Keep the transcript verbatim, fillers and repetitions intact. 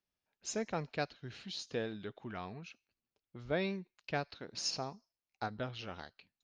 cinquante-quatre rue Fustel de Coulanges, vingt-quatre, cent à Bergerac